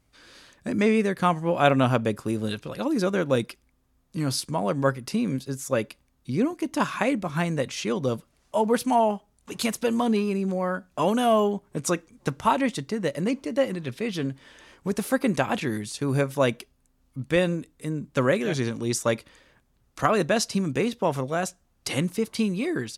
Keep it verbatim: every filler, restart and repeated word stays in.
And maybe they're comparable. I don't know how big Cleveland is, but like all these other like, you know, smaller market teams, it's like you don't get to hide behind that shield of, oh, we're small, we can't spend money anymore. Oh no. It's like the Padres just did that, and they did that in a division with the freaking Dodgers, who have like been in the regular season at least like probably the best team in baseball for the last ten, fifteen years.